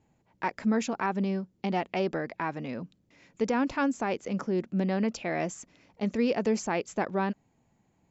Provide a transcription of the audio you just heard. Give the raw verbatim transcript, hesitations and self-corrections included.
at Commercial Avenue, and at Aberg Avenue. The downtown sites include Monona Terrace and three other sites that run